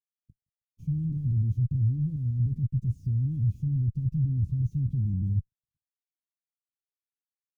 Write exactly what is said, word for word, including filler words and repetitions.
Sono in grado di sopravvivere alla decapitazione e sono dotati di una forza incredibile.